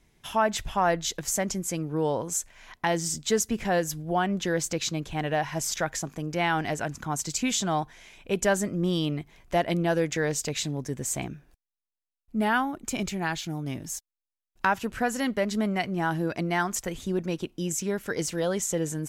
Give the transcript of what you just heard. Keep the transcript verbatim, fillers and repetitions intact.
hodgepodge of sentencing rules as just because one jurisdiction in Canada has struck something down as unconstitutional, it doesn't mean that another jurisdiction will do the same. Now to international news. After President Benjamin Netanyahu announced that he would make it easier for Israeli citizens